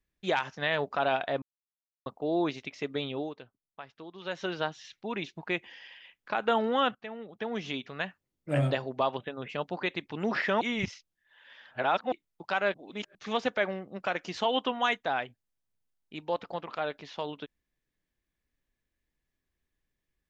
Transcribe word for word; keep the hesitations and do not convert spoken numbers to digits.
e arte, né? O cara é uma coisa e tem que ser bem outra. Faz todas essas artes por isso, porque cada uma tem um, tem um jeito, né? É Aham. derrubar você no chão, porque, tipo, no chão, isso. Era com- O cara, se você pega um, um cara que só luta Muay Thai e bota contra o cara que só luta